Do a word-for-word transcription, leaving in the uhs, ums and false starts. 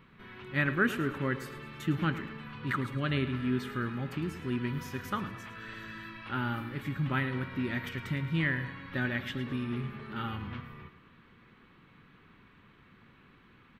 Anniversary records two hundred equals one eighty used for multis, leaving six summons. Um, if you combine it with the extra ten here, that would actually be um,